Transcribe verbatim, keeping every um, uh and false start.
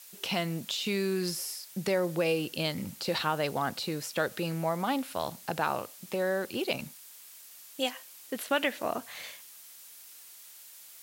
can choose their way in to how they want to start being more mindful about their eating. Yeah, it's wonderful.